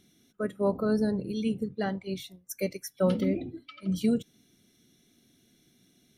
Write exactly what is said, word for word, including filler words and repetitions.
But workers on illegal plantations get exploited in huge